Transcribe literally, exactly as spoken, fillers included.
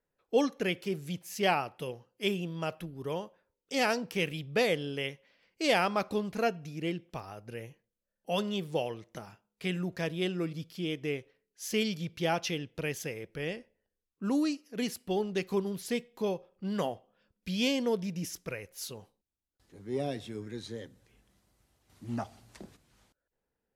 Oltre che viziato e immaturo, è anche ribelle e ama contraddire il padre. Ogni volta che Lucariello gli chiede se gli piace il presepe, lui risponde con un secco no, pieno di disprezzo. Ti piace il presepe? No.